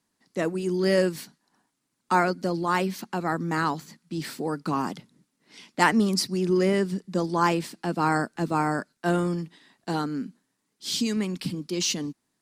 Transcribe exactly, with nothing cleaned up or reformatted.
that we live our the life of our mouth before God. That means we live the life of our of our own um, human condition